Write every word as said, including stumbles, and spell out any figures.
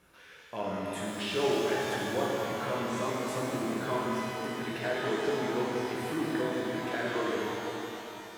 um, to show as to what becomes some, something becomes into the category, something goes, a fruit goes into the category of